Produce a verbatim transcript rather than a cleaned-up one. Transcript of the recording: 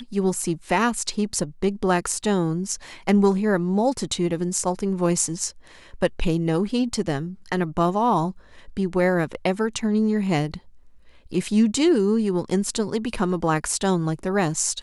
you will see vast heaps of big black stones, and will hear a multitude of insulting voices. But pay no heed to them, and above all, beware of ever turning your head. If you do, you will instantly become a black stone like the rest.